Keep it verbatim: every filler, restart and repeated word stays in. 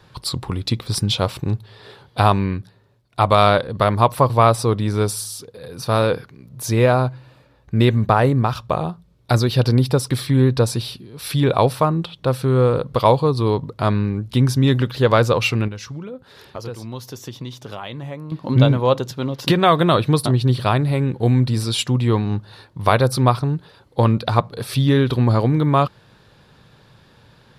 zu Politikwissenschaften. Ähm, aber beim Hauptfach war es so dieses, es war sehr nebenbei machbar. Also ich hatte nicht das Gefühl, dass ich viel Aufwand dafür brauche. So ähm, ging es mir glücklicherweise auch schon in der Schule. Also das, du musstest dich nicht reinhängen, um deine Worte zu benutzen? Genau, genau. Ich musste ja. mich nicht reinhängen, um dieses Studium weiterzumachen und habe viel drumherum gemacht.